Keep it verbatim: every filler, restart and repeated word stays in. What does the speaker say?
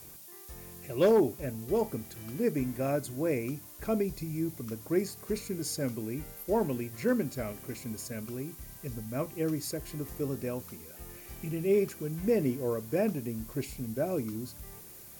Hello and welcome to Living God's Way, coming to you from the Grace Christian Assembly, formerly Germantown Christian Assembly, in the Mount Airy section of Philadelphia. In an age when many are abandoning Christian values,